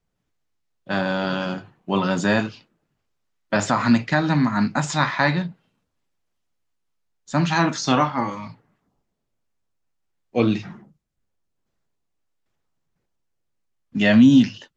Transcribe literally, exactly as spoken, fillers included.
آه والغزال. بس لو هنتكلم عن أسرع حاجة، بس أنا مش عارف الصراحة. قولي. جميل.